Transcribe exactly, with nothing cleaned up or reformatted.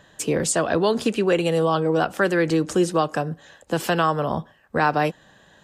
here. So I won't keep you waiting any longer. Without further ado, please welcome the phenomenal Rabbi